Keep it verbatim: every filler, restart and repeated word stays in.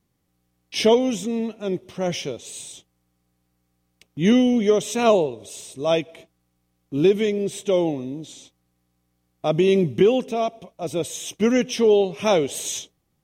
chosen and precious, you yourselves, like living stones, are being built up as a spiritual house